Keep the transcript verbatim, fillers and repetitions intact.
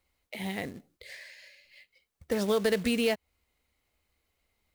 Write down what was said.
and there's a little bit of B D S